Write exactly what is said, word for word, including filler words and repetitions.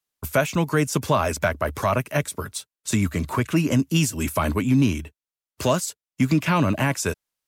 Professional-grade supplies backed by product experts so you can quickly and easily find what you need. Plus, you can count on access.